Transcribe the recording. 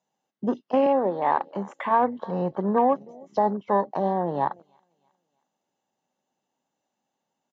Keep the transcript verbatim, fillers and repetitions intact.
The area is currently the North Central area.